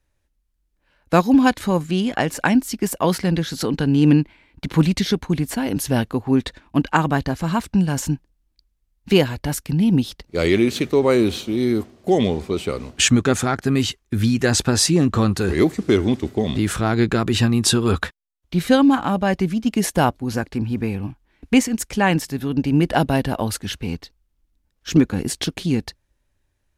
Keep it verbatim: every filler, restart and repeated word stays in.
Warum hat V W als einziges ausländisches Unternehmen die politische Polizei ins Werk geholt und Arbeiter verhaften lassen? Wer hat das genehmigt? Schmücker fragte mich, wie das passieren konnte. Die Frage gab ich an ihn zurück. Die Firma arbeite wie die Gestapo, sagt ihm Ribeiro. Bis ins Kleinste würden die Mitarbeiter ausgespäht. Schmücker ist schockiert.